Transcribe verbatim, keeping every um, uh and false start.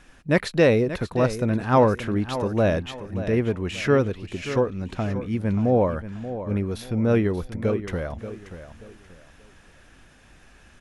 Next day, it took less than an hour to reach the ledge, and David was sure that he could shorten the time even more when he was familiar with the goat trail.